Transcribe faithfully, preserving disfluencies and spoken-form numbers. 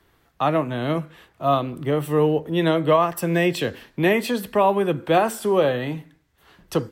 I don't know. Um, go for a, you know, go out to nature. Nature's probably the best way to